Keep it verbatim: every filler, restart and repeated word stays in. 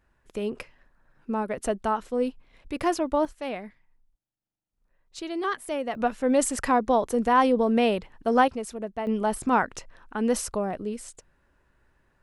think, Margaret said thoughtfully, because we're both fair. She did not say that but for Missus Carr-Bolt's invaluable maid, the likeness would have been less marked, on this score at least.